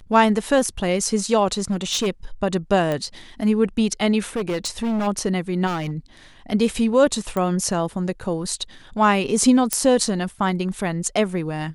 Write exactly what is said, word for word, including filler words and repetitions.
Why, in the first place, his yacht is not a ship, but a bird, and he would beat any frigate three knots in every nine. And if he were to throw himself on the coast, why, is he not certain of finding friends everywhere?